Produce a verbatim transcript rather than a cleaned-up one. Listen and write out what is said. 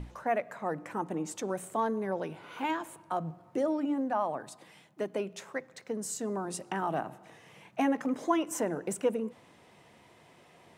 credit card companies to refund nearly half a billion dollars that they tricked consumers out of. And the Complaint Center is giving